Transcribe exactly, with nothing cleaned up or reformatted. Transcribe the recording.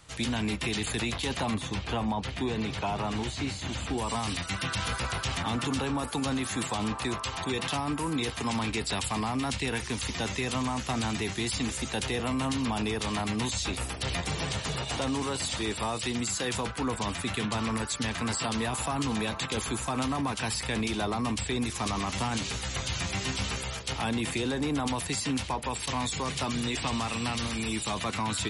Vina ny teleferiky tamin'ny volitra mampitoy ny Garanosy sy Soarano. Antony ray mahatonga ny fiovan'ny toetr'andro ny entona mangeja hafanana teraky ny fitaterana tany andehibe sy ny fitaterana manerana ny nosy. Tanora sy vehivavy misy saifapolo avy amin'ny fikambanana tsy miankina samihafa no miatrika fiofanana mahakasika ny lalàna mifehy fananantany. Any ivelany namafisy ny Papa François tamin'ny famarinana ny vavakanso